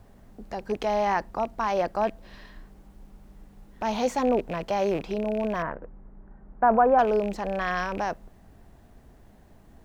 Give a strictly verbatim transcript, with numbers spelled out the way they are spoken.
แต่คือแกก็ไปอ่ะก็ไปให้สนุกนะแกอยู่ที่นู่นน่ะแต่ว่าอย่าลืมฉันนะแบบ